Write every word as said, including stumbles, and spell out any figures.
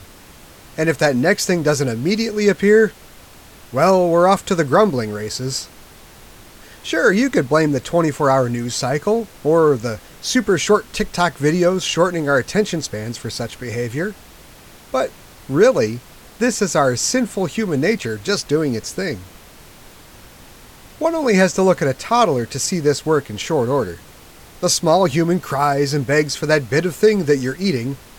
And if that next thing doesn't immediately appear, well, we're off to the grumbling races. Sure, you could blame the twenty-four hour news cycle, or the super short TikTok videos shortening our attention spans for such behavior. But really, this is our sinful human nature just doing its thing. One only has to look at a toddler to see this work in short order. The small human cries and begs for that bit of thing that you're eating,